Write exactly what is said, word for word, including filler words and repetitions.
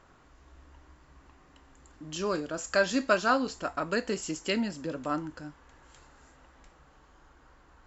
джой расскажи пожалуйста об этой системе сбербанка